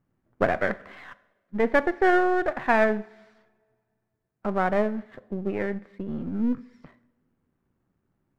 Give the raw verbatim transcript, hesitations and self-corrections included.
whatever. This episode has a lot of weird scenes.